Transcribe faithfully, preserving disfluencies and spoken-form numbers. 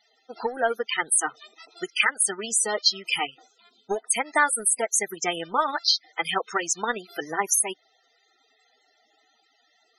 Call over cancer with Cancer Research U K. Walk ten thousand steps every day in March and help raise money for life saving.